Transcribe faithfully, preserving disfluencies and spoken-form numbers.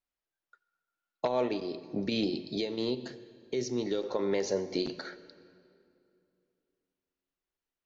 Oli, vi i amic, és millor com més antic.